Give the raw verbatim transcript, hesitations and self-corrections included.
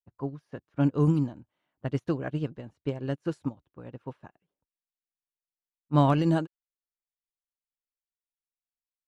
goset från ugnen där det stora revbensspjället så smått började få färg. Malin hade